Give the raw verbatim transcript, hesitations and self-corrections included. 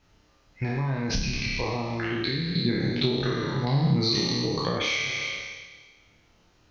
Немає настільки поганої людини, яку добре вам не зробило краще.